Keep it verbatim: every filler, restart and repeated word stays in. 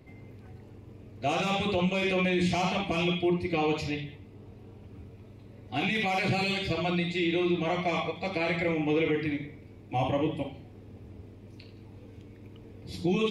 దాదాపు తొంభై తొమ్మిది శాతం పనులు పూర్తి కావచ్చినాయి. అన్ని పాఠశాలలకు సంబంధించి ఈరోజు మరొక కొత్త కార్యక్రమం మొదలుపెట్టింది మా ప్రభుత్వం. స్కూల్